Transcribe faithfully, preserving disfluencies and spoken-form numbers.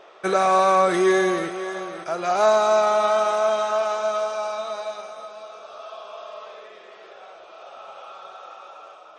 الهی الهی